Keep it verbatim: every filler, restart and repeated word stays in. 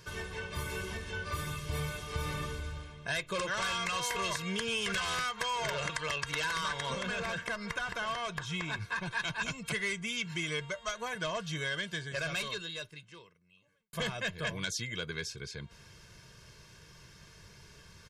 Eccolo bravo, qua il nostro Smino. Bravo! Lo applaudiamo. Ma come l'ha cantata oggi? Incredibile. Ma guarda, oggi veramente sei era stato... meglio degli altri giorni. Fatto. Una sigla deve essere sempre